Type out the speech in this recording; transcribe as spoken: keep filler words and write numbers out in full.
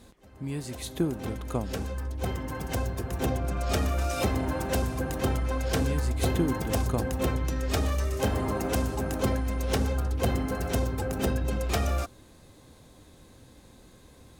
music stool dot com music stool dot com